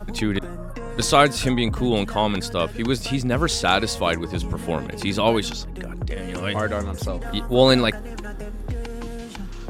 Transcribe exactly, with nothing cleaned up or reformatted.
attitude. Besides him being cool and calm and stuff, he was he's never satisfied with his performance. He's always just like, God damn, you know, like, hard on himself. Well, and like